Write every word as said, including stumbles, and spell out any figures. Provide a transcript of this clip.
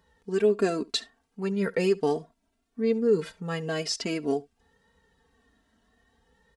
Little goat, when you're able, remove my nice table.